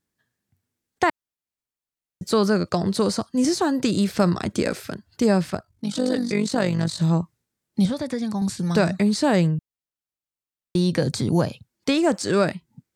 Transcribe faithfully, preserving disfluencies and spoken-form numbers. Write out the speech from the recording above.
带做这个工作的时候，你是算第一份吗？第二份？第二份。你说就是云摄影的时候，你说在这间公司吗？对，云摄影第一个职位，第一个职位。